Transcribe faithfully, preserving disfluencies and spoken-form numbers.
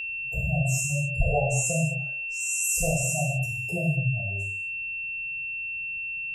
trente-cinq trois cent soixante-quinze.